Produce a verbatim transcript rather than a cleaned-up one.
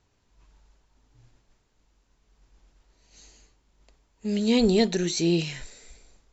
у меня нет друзей